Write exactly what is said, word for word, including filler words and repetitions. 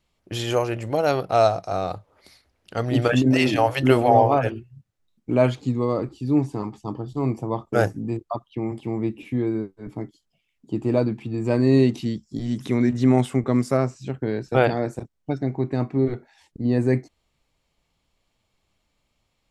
J'ai genre, j'ai du mal à, à, à, à me Et puis l'imaginer. J'ai même envie de le voir en leur vrai. âge, l'âge qu'ils doivent, qu'ils ont, c'est imp- c'est impressionnant de savoir que Ouais. c'est des arbres qui ont, qui ont vécu, euh, enfin, qui, qui étaient là depuis des années et qui, qui, qui ont des dimensions comme ça. C'est sûr que ça fait, Ouais. un- ça fait presque un côté un peu Miyazaki